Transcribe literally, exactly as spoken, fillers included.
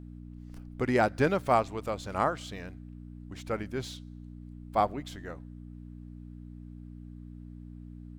But he identifies with us in our sin. We studied this five weeks ago.